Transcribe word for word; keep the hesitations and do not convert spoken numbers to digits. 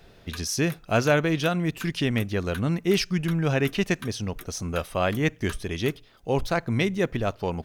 Meclisi, Azerbaycan ve Türkiye medyalarının eşgüdümlü hareket etmesi noktasında faaliyet gösterecek ortak medya platformu